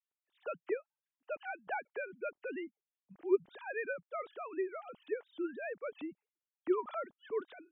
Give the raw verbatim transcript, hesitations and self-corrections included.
सत्य तथा डाक्टर दत्तले भूत झारेर तर्साउने रहस्य सुल्झाएपछि त्यो घर छोड्छन्।